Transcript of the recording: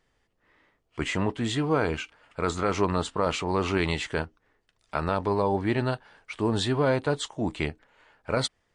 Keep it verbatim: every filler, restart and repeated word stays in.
«Почему ты зеваешь?» — раздраженно спрашивала Женечка. Она была уверена, что он зевает от скуки. Раз